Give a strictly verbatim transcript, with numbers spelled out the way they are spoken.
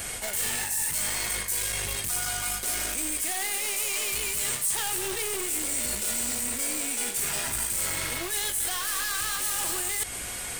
He gave to me without